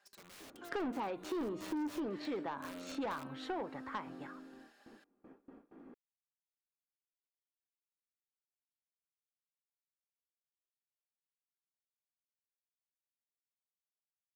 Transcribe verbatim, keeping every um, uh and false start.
更在尽心尽致地享受着太阳。